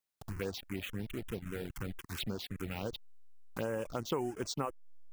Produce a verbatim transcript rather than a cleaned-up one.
investigation into it and uh, trying to dismiss and deny it. Uh, and so it's not